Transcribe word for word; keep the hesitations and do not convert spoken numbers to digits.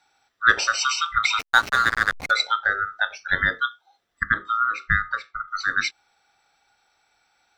L'exercici consistirà en el temps tremèndol que per totes les preguntes proposades